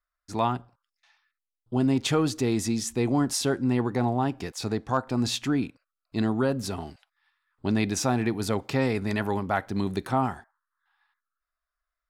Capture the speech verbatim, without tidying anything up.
lot. When they chose Daisy's, they weren't certain they were going to like it, so they parked on the street, in a red zone. When they decided it was okay, they never went back to move the car.